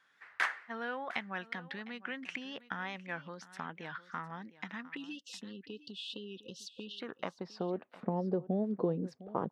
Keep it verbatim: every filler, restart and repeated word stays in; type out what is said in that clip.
Hello and welcome to Immigrantly. I am your host Sadia Khan, and I'm really excited to share a special episode from the Homegoings podcast.